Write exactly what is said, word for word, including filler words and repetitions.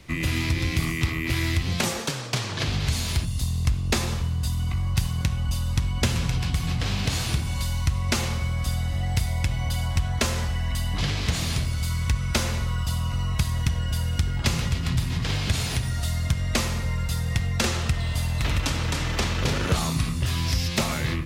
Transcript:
Rammstein.